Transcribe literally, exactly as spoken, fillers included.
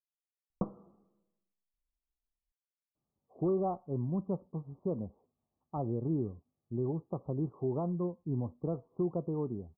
Juega en muchas posiciones, aguerrido, le gusta salir jugando y mostrar su categoría.